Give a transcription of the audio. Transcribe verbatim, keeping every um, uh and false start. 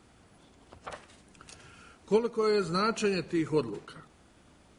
Koliko je značenje tih odluka?